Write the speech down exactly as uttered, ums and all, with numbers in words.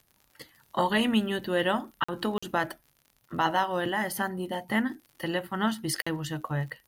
Hogei minutuero autobus bat badagoela esan didaten telefonoz Bizkaibusekoek.